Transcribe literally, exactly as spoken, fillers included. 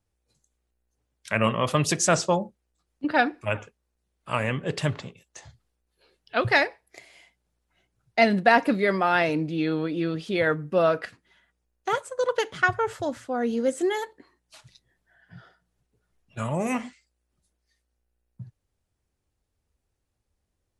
I don't know if I'm successful. Okay. But I am attempting it. Okay. And in the back of your mind, you you hear Book, that's a little bit powerful for you, isn't it? No.